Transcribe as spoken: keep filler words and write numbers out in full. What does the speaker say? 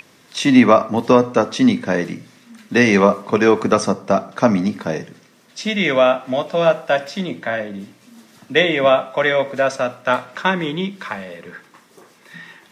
地理は元あった地に帰り、霊はこれをくださった神に帰る。地理は元あった地に帰り、霊はこれをくださった神に帰る。